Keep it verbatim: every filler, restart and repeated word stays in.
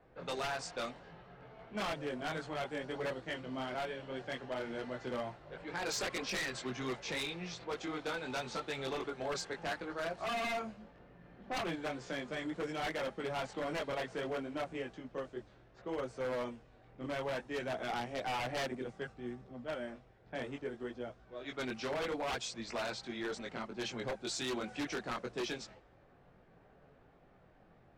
The last dunk? No, I didn't. I just went out there and did whatever came to mind. I didn't really think about it that much at all. If you had a second chance, would you have changed what you have done and done something a little bit more spectacular, perhaps? Uh, probably done the same thing because, you know, I got a pretty high score on that, but like I said, it wasn't enough. He had two perfect scores, so um, no matter what I did, I, I, had, I had to get a fifty or better, and hey, he did a great job. Well, you've been a joy to watch these last two years in the competition. We hope to see you in future competitions.